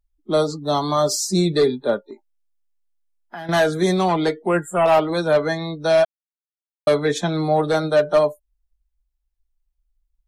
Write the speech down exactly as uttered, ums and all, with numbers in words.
plus gamma C delta T. And as we know, liquids are always having the coefficient more than that of